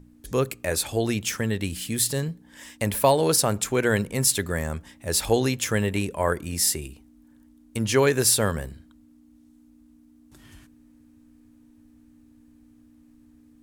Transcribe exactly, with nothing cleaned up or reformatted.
Facebook as Holy Trinity Houston, and follow us on Twitter and Instagram as Holy Trinity R E C. Enjoy the sermon.